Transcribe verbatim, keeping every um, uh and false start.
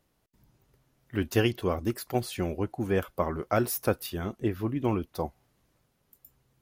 Le territoire d'expansion recouvert par le Hallstatien évolue dans le temps.